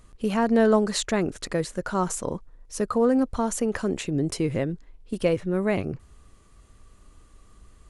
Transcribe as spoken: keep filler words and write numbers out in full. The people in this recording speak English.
He had no longer strength to go to the castle, so calling a passing countryman to him, he gave him a ring.